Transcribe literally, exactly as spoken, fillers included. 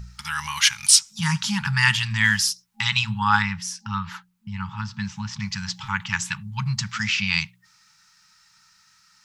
their emotions. Yeah, I can't imagine there's any wives of, you know, husbands listening to this podcast that wouldn't appreciate